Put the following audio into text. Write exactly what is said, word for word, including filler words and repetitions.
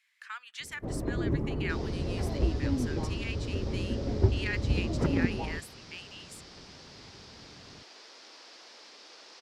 com. You just have to spell everything out when you use the email. So T H E V E I G H T I E S